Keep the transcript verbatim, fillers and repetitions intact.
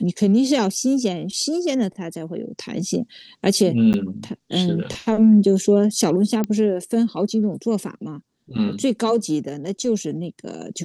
你肯定是要新鲜，新鲜的它才会有弹性。而且他嗯，嗯他们就说小龙虾不是分好几种做法吗？嗯，最高级的那就是那个就